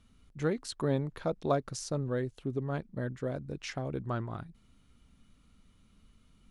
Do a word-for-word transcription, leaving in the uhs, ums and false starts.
Drake's grin cut like a sunray through the nightmare dread that shrouded my mind.